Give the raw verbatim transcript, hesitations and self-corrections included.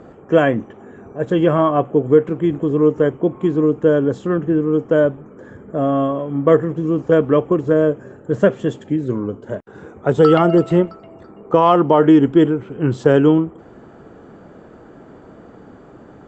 Client, अच्छा यहाँ आपको वेटर की इनको ज़रूरत है, कुक की ज़रूरत है, रेस्टोरेंट की ज़रूरत है, बटर की ज़रूरत है, ब्लॉकर्स है, रिसेप्शनिस्ट की ज़रूरत है। अच्छा यहाँ देखें कार बॉडी रिपेयर इन सैलून,